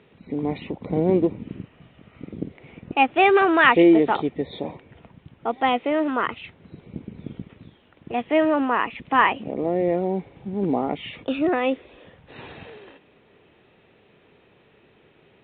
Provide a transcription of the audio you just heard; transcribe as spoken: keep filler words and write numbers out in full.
se machucando. É fêmea ou macho, feio pessoal? Aqui, pessoal. Ó, pai, é fêmea ou macho? É fêmea ou macho, pai? Ela é um, um macho. Ai.